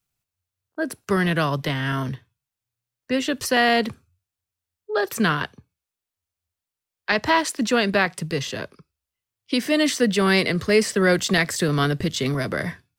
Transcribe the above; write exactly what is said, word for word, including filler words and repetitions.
Let's burn it all down. Bishop said, let's not. I passed the joint back to Bishop. He finished the joint and placed the roach next to him on the pitching rubber.